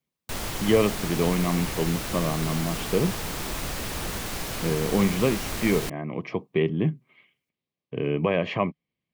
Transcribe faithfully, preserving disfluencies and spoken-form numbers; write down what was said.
Yarısı bile oynanmış olmasına rağmen maçların e, oyuncular istiyor. Yani o çok belli. E, bayağı şampiyon